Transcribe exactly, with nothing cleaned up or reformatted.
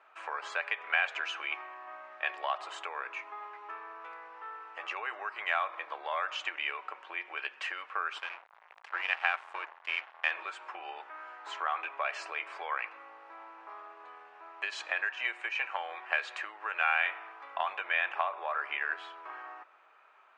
for a second master suite and lots of storage. Enjoy working out in the large studio complete with a two-person, three and a half foot deep endless pool surrounded by slate flooring. This energy-efficient home has two Rinnai on-demand hot water heaters,